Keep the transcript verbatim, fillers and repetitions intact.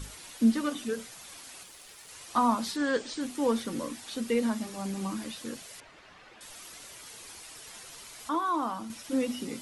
你这个是啊，是是做什么？是 data 相关的吗？还是啊，新媒体？